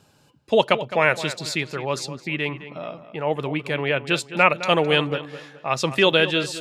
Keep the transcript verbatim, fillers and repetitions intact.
pull a couple plants just to see if there was some feeding. Uh, you know, over the weekend we had just not a ton of wind, but uh, some field edges.